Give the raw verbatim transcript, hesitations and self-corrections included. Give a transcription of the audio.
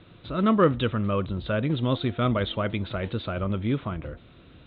A number of different modes and settings, mostly found by swiping side to side on the viewfinder.